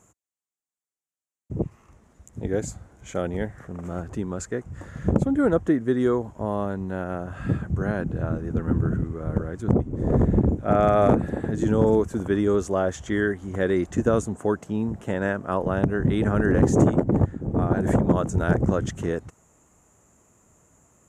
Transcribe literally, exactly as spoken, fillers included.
Hey guys, Sean here from uh, Team Muskeg. So I'm doing an update video on uh, Brad, uh, the other member who uh, rides with me. Uh, as you know through the videos last year, he had a two thousand fourteen Can-Am Outlander eight hundred X T uh, and a few mods in that clutch kit.